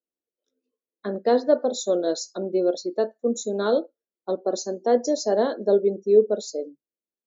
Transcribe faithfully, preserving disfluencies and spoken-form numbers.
En cas de persones amb diversitat funcional, el percentatge serà del vint-i-u per cent.